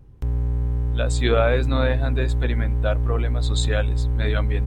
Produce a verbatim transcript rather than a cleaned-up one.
Las ciudades no dejan de experimentar problemas sociales, medioambientales